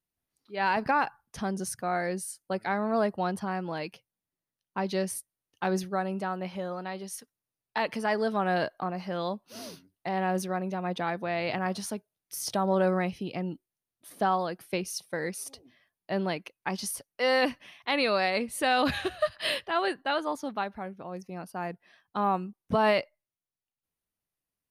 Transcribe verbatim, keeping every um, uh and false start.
Yeah, I've got tons of scars. Like, I remember, like, one time, like, I just I was running down the hill, and I just because I live on a on a hill, and I was running down my driveway, and I just, like, stumbled over my feet and fell, like, face first. And, like, I just eh. Anyway, so that was that was also a byproduct of always being outside. Um, but